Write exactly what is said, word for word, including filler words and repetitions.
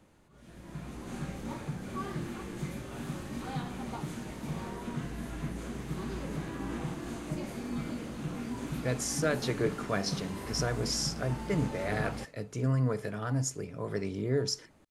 That's such a good question, because I was, I've been bad at dealing with it, honestly, over the years.